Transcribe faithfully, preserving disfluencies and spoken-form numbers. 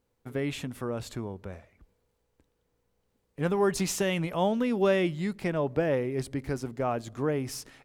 motivation for us to obey. In other words, he's saying the only way you can obey is because of God's grace